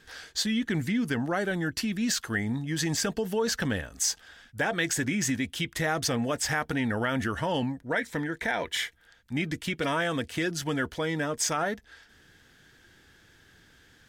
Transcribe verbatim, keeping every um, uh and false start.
so you can view them right on your T V screen using simple voice commands. That makes it easy to keep tabs on what's happening around your home right from your couch. Need to keep an eye on the kids when they're playing outside?